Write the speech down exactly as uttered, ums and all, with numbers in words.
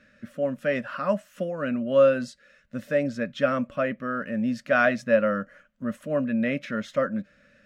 Reformed faith, how foreign was the things that John Piper and these guys that are Reformed in nature are starting to